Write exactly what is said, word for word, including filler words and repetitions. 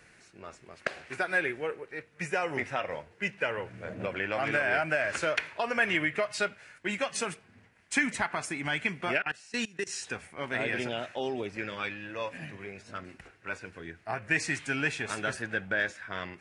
Must, must. Is that nearly? What, what, Pizarro. Pizarro. Pizarro. Lovely, lovely, I'm there, lovely. I'm there. So, on the menu, we've got some... Well, you've got sort of two tapas that you're making, but yep. I see this stuff over I here. Bring so. a, always, you know, I love to bring some present for you. Uh, this is delicious. And that is the best ham